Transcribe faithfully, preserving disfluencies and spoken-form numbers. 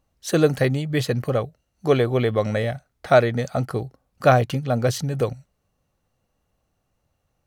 सोलोंथायनि बेसेनफोराव गले-गले बांनाया थारैनो आंखौ गाहायथिं लांगासिनो दं।